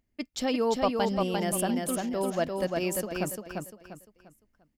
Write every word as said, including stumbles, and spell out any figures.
ಇಚ್ಛಯೋಪಪನ್ನೇನ ಸಂತುಷ್ಟೋ ವರ್ತತೆ ಸುಖಂ.